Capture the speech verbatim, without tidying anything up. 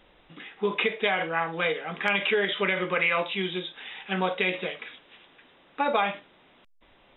we'll kick that around later. I'm kind of curious what everybody else uses and what they think. Bye-bye.